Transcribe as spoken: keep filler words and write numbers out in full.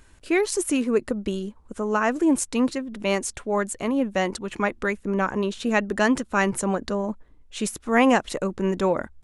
Curious to see who it could be, with a lively instinctive advance towards any event which might break the monotony she had begun to find somewhat dull, she sprang up to open the door.